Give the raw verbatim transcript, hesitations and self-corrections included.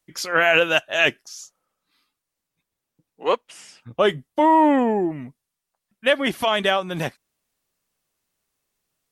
Takes her out of the hex. Whoops. Like, boom! Then we find out in the next